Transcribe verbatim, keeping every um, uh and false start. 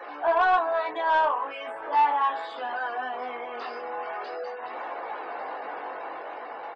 All I know is that I should.